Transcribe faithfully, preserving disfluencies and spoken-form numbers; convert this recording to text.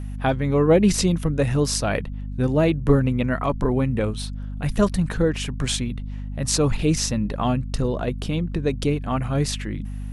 Having already seen from the hillside the light burning in our upper windows, I felt encouraged to proceed, and so hastened on till I came to the gate on High Street.